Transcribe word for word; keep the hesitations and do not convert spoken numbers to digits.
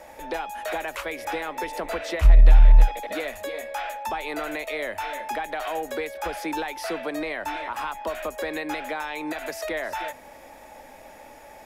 Up, got a face down, bitch, don't put your head up. Yeah, biting on the air. Got the old bitch pussy like souvenir. I hop up up in a nigga, I ain't never scared.